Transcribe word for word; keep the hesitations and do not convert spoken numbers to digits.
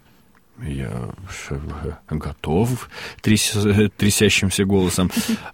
Я готов, тряс, трясящимся голосом.